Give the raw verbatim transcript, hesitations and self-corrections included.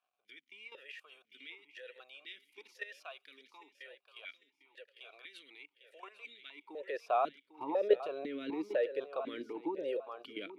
द्वितीय विश्व युद्ध में जर्मनी ने फिर से साइकिलों का उपयोग किया, जबकि अंग्रेजों ने फोल्डिंग बाइकों के साथ हवा में चलने वाली साइकिल कमांडो को नियुक्त किया।